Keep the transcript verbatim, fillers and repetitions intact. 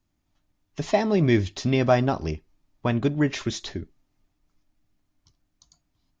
The family moved to nearby Nutley when Goodrich was two.